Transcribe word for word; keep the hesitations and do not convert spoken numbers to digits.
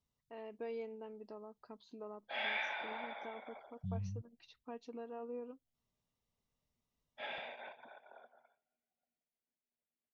Ee, böyle yeniden bir dolap, kapsül dolap kurmak istiyorum. Hatta ufak ufak Hmm. başladım. Küçük parçaları alıyorum.